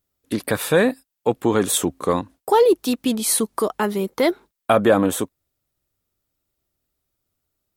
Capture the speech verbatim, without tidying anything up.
Il caffè oppure il succo? Quali tipi di succo avete? Abbiamo il succo